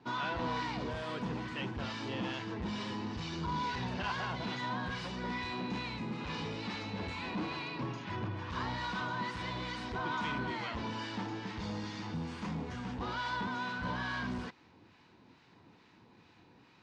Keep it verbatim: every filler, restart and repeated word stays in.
I don't know, just take up, yeah. It's treating me well.